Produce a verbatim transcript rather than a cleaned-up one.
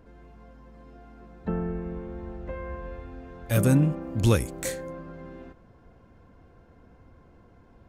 Evan Blake.